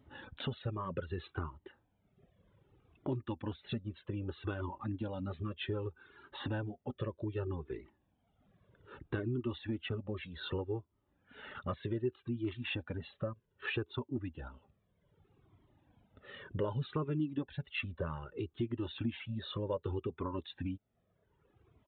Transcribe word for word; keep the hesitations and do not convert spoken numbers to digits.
co se má brzy stát. On to prostřednictvím svého anděla naznačil svému otroku Janovi. Ten dosvědčil Boží slovo a svědectví Ježíše Krista vše, co uviděl. Blahoslavený, kdo předčítá, i ti, kdo slyší slova tohoto proroctví